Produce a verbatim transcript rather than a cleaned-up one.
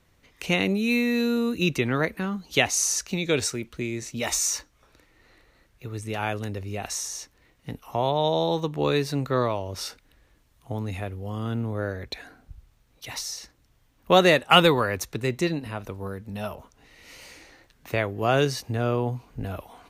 Can you eat dinner right now? Yes. Can you go to sleep, please? Yes. It was the island of yes. And all the boys and girls only had one word. Yes. Well, they had other words, but they didn't have the word no. There was no no.